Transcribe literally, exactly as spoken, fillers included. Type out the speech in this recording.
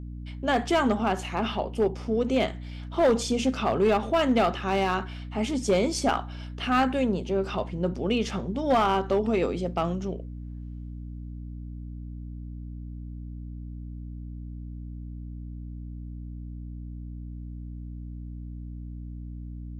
那这样的话才好做铺垫，后期是考虑要换掉它呀，还是减小它对你这个考评的不利程度啊，都会有一些帮助。